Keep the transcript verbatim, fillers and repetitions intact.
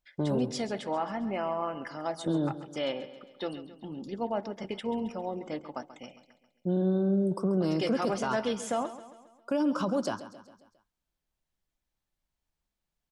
음, 종이책을 좋아하면 가가지고 가- 음, 이제 좀 음, 읽어봐도 되게 좋은 경험이 될 것 같아. 음, 그러네. 어떻게 가볼 생각이 그렇겠다. 있어? 그래, 한번 가보자.